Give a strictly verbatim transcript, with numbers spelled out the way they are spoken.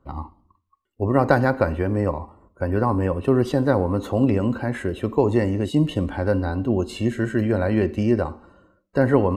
啊。我不知道大家感觉没有，感觉到没有，就是现在我们从零开始去构建一个新品牌的难度其实是越来越低的，但是我们